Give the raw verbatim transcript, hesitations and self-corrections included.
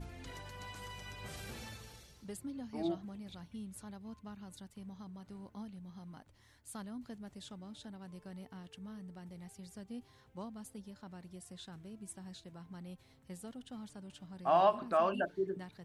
بسم الله الرحمن الرحیم. صلوات بر حضرت محمد و آل محمد. سلام خدمت شما شنوندگان ارجمند. بنده نصیرزاده با بسته خبری سه شنبه بیست و هشتم بهمن هزار و چهارصد و چهار در